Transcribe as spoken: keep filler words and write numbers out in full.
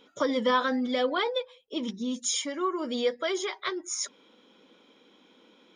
Qellbeɣ n lawan ideg yettecrurud yiṭij am tsekkurt.